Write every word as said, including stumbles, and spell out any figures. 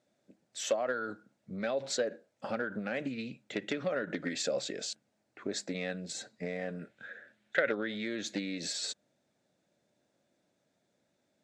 solder melts at one hundred ninety to two hundred degrees Celsius. Twist the ends and try to reuse these